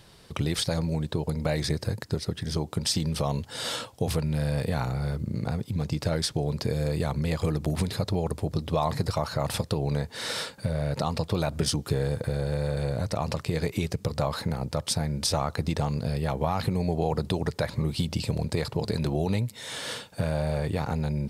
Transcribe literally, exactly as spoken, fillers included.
ook leefstijlmonitoring bij zitten. Dus dat je dus ook kunt zien van of een, uh, ja, uh, iemand die thuis woont uh, ja, meer hulpbehoevend gaat worden. Bijvoorbeeld dwaalgedrag gaat vertonen. Uh, het aantal toiletbezoeken. Uh, het aantal keren eten per dag. Nou, dat zijn zaken die dan uh, ja, waargenomen worden door de technologie die gemonteerd wordt in de woning. Uh, ja, en een